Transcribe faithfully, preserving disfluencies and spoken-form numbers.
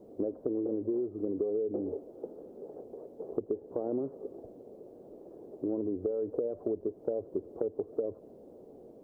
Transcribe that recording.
Next thing we're going to do is we're going to go ahead and put this primer. You want to be very careful with this stuff, this purple stuff